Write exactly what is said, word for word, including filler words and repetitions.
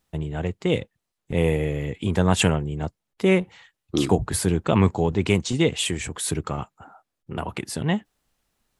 になれて、えー、インターナショナルになって帰国するか、うん、向こうで現地で就職するかなわけですよね。